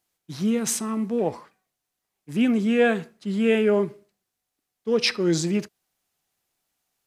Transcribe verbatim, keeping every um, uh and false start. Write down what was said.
є сам Бог. Він є тією точкою, звідки